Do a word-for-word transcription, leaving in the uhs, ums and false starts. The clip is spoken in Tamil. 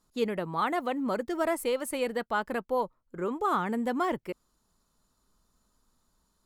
என்னோட மாணவன் மருத்துவரா சேவை செய்யறத பாக்கறப்போ ரொம்ப ஆனந்தமா இருக்கு.